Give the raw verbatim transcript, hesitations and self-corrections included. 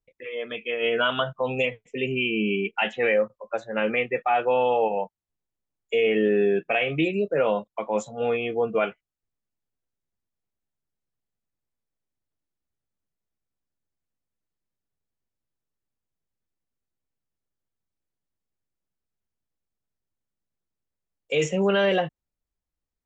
Eh, me quedé nada más con Netflix y H B O. Ocasionalmente pago el Prime Video, pero para cosas muy puntuales. Esa es una de las